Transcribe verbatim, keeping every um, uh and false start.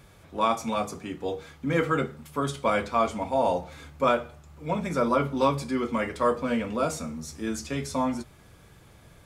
Lots and lots of people. You may have heard it first by Taj Mahal, but one of the things I love, love to do with my guitar playing and lessons is take songs